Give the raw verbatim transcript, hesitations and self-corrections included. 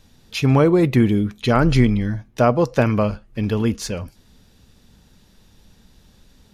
Chimwemwe Dudu, John Junior, Thabo Themba, and Dalitso.